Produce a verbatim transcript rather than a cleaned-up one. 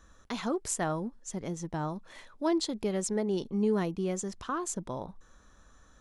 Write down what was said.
I hope so, said Isabel. One should get as many new ideas as possible.